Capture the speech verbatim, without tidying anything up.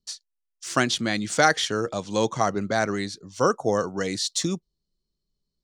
French manufacturer of low-carbon batteries Verkor raised two